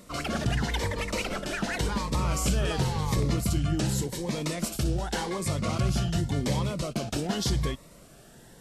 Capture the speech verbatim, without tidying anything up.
I said, forwards to you. So for the next four hours, I got a shit you go on about the boring shit that